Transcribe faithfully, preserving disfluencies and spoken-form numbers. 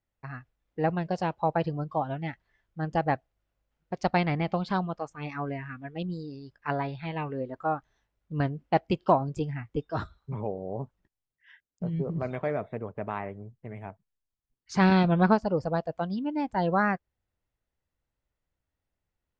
นะคะแล้วมันก็จะพอไปถึงบนเกาะแล้วเนี่ยมันจะแบบจะไปไหนเนี่ยต้องเช่ามอเตอร์ไซค์เอาเลยอะค่ะมันไม่มีอะไรให้เราเลยแล้วก็เหมือนแบบติดเกาะจริงๆค่ะติดเกาะ โอ้โห ก็คืออืมมันไม่ค่อยแบบสะดวกสบายอย่างนี้ใช่ไหมครับใช่มันไม่ค่อยสะดวกสบายแต่ตอนนี้ไม่แน่ใจว่า